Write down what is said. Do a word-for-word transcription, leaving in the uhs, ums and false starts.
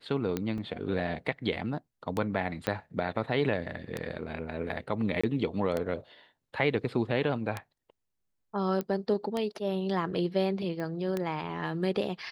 số lượng nhân sự là cắt giảm đó. Còn bên bà thì sao, bà có thấy là là là, là công nghệ ứng dụng rồi rồi thấy được cái xu thế đó không ta? Ờ, bên tôi cũng y chang, làm event thì gần như là media